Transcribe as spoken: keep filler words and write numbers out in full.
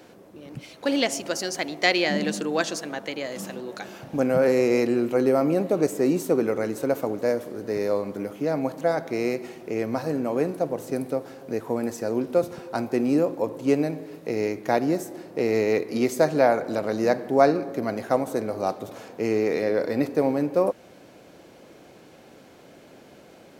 Bien. ¿Cuál es la situación sanitaria de los uruguayos en materia de salud bucal? Bueno, el relevamiento que se hizo, que lo realizó la Facultad de Odontología, muestra que eh, más del noventa por ciento de jóvenes y adultos han tenido o tienen eh, caries eh, y esa es la, la realidad actual que manejamos en los datos. Eh, en este momento